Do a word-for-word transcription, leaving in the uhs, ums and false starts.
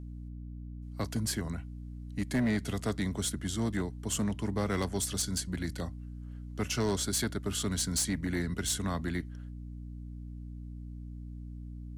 Attenzione! I temi trattati in questo episodio possono turbare la vostra sensibilità, perciò se siete persone sensibili e impressionabili,